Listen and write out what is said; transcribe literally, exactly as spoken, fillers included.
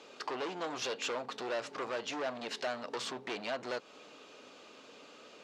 Kolejną rzeczą, która wprowadziła mnie w stan osłupienia, dla